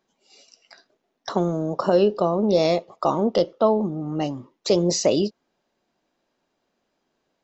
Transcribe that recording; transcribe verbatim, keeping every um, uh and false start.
同佢講嘢講極都唔明，靜死